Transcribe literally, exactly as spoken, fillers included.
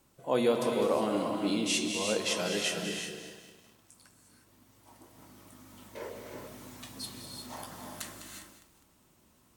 آیات قرآن به این شیوه ها اشاره شده.